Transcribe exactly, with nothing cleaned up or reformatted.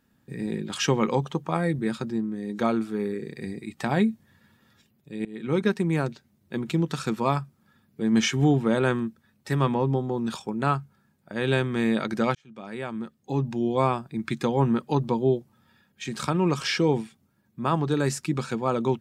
לחשוב על אוקטופאי ביחד עם גל ואיתי. לא הגעתי מיד, הם הקימו את החברה והם ישבו והיה להם תמה מאוד מאוד מאוד נכונה, היה להם הגדרה של בעיה מאוד ברורה עם פתרון מאוד ברור, שהתחלנו לחשוב מה המודל העסקי בחברה ל-Go